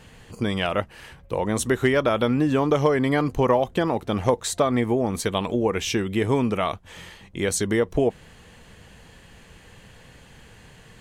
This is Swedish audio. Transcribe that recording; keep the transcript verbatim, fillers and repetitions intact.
Dagens besked är den nionde höjningen på raken och den högsta nivån sedan år tjugohundra. E C B på